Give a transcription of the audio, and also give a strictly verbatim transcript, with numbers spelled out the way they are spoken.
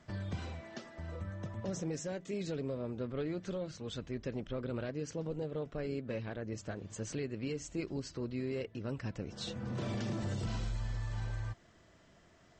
osam je sati, želimo vam dobro jutro, slušate jutarnji program Radio Slobodna Evropa i B H radio stanica. Slijede vijesti, u studiju je Ivan Katavić.